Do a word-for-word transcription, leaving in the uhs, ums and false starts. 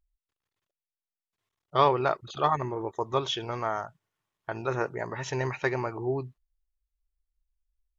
اه لا بصراحة انا ما بفضلش ان انا هندسة، يعني بحس ان هي محتاجة مجهود.